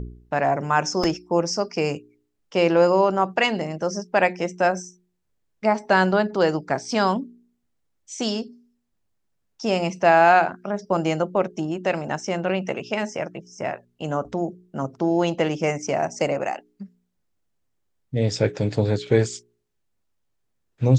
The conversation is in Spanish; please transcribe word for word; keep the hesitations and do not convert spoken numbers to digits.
para armar su discurso que, que luego no aprenden. Entonces, ¿para qué estás gastando en tu educación si quien está respondiendo por ti termina siendo la inteligencia artificial y no tú, no tu inteligencia cerebral? Exacto, entonces pues no